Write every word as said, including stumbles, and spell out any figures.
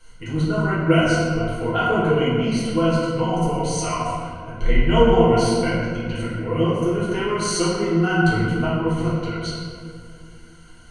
It was never aggressive, but forever going east, west, north, or south, and paid no more respect to the different worlds than if they were so many lanterns without reflectors.